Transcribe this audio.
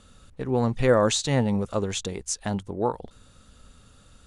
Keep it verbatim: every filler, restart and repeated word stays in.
It will impair our standing with other states and the world.